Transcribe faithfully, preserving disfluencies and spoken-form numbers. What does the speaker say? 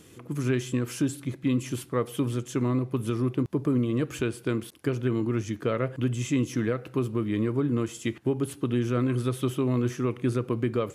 września wszystkich pięciu sprawców zatrzymano pod zarzutem popełnienia przestępstw. Każdemu grozi kara do dziesięciu lat pozbawienia wolności. Wobec podejrzanych zastosowano środki zapobiegawcze.